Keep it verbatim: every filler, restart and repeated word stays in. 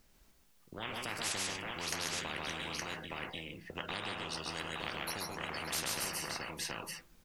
One faction was led by, was led by Eve, and the other was led by Cobra himself. himself.